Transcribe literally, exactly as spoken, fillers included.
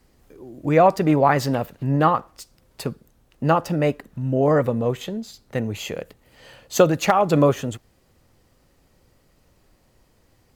we ought to be wise enough not to, not to make more of emotions than we should. So the child's emotions